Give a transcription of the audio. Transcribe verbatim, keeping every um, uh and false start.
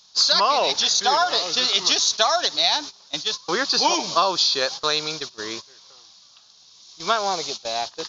Second, Smoke. it just started. Dude, just, it just started, man. And just. We're just. Boom. Oh shit! Flaming debris. You might want to get back. This